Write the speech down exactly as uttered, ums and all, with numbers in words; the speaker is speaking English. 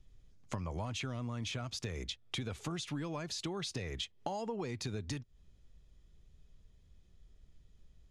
From the launch your online shop stage, to the first real-life store stage, all the way to the did